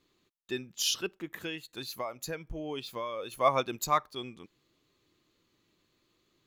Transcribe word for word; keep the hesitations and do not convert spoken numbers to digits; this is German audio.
den Schritt gekriegt, ich war im Tempo, ich war, ich war halt im Takt und